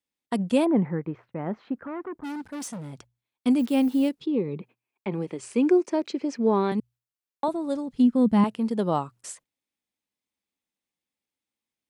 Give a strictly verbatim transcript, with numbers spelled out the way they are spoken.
Again in her distress, she called upon Percinet, and again he appeared, and with a single touch of his wand, all the little people back into the box.